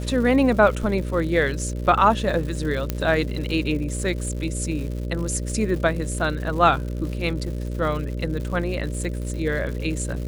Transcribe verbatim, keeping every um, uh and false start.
After reigning about twenty-four years, Baasha of Israel died in eight eighty-six B C and was succeeded by his son Elah, who came to the throne in the twentieth and sixth year of Asa.